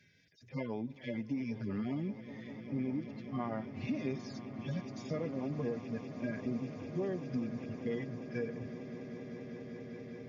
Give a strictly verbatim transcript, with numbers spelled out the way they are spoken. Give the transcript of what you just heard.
So the idea is around in which are his, that's sort of a word that uh, in the word we prepared, uh,